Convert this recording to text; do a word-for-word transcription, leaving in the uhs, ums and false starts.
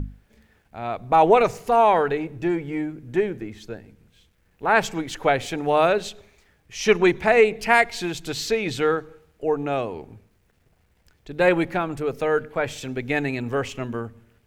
Uh, by what authority do you do these things? Last week's question was, should we pay taxes to Caesar or no? Today we come to a third question beginning in verse number